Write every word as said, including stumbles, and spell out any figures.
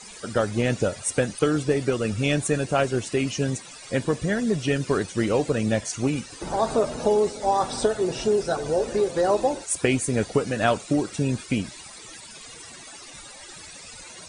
Garganta spent Thursday building hand sanitizer stations and preparing the gym for its reopening next week. Also closed off certain machines that won't be available. Spacing equipment out fourteen feet.